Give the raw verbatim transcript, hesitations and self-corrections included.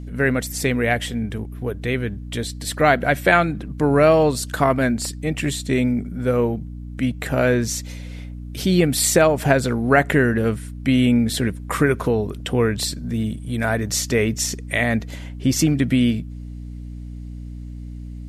very much the same reaction to what David just described. I found Burrell's comments interesting, though, because he himself has a record of being sort of critical towards the United States, and he seemed to be